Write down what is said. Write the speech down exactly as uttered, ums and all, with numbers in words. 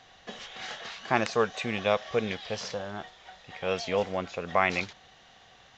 kind of sort of tuned it up, put a new piston in it, because the old one started binding.